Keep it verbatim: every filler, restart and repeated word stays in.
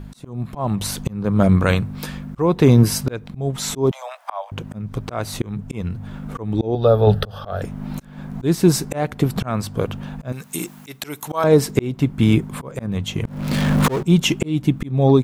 pumps in the membrane, proteins that move sodium out and potassium in from low level to high. This is active transport, and it, it requires A T P for energy. For each A T P molecule